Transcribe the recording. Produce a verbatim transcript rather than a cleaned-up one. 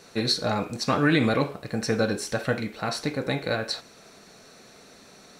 Um, it's not really metal. I can say that it's definitely plastic, I think. Uh, it's